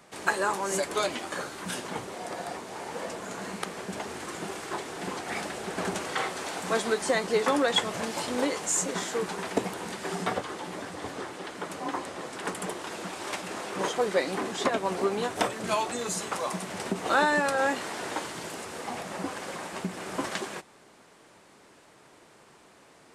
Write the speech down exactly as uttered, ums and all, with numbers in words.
Alors on est... Ça cogne. Moi je me tiens avec les jambes, là je suis en train de filmer, c'est chaud. Bon, je crois que je vais aller me coucher avant de vomir. Une ordure aussi quoi. Ouais ouais ouais.